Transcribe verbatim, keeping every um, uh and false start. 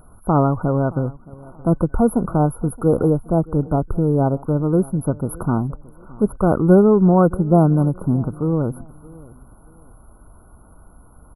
Follow, however, that the peasant class was greatly affected by periodic revolutions of this kind, which brought little more to them than a change of rulers.